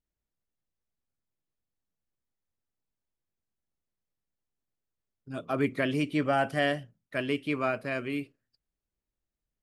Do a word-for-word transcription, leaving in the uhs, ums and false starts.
अभी कल ही की बात है, कल ही की बात है अभी।